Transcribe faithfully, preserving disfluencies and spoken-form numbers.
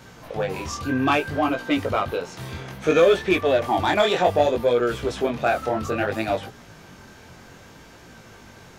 ways you might want to think about this. For those people at home, I know you help all the boaters with swim platforms and everything else.